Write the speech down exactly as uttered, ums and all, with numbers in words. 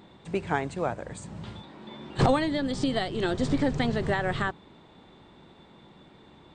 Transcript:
to be kind to others. I wanted them to see that, you know, just because things like that are happening,